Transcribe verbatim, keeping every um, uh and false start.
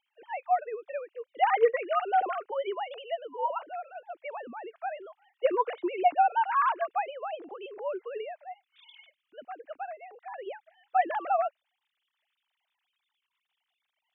ഹൈക്കോടതി ഉത്തരവിട്ടു. രാജ്യത്തെ ഗവർണർമാർ ഭൂരിപടിയില്ലെന്ന് ഗോവ ഗവർണർ സത്യപാൽ മാലിക് പറയുന്നു. ജമ്മു കശ്മീരിലെ ഗവർണർ ആകെ പണി വൈൻ കുടിയും ഗോൾ പേടിയത്രേ. ഇത് പതുക്കെ പറയാൻ ഞങ്ങൾക്ക് അറിയാം. പക്ഷെ നമ്മളെ